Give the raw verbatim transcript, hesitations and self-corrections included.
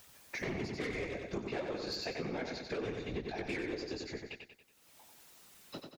During this period, Ethiopia was the second largest village in the Tiberias district.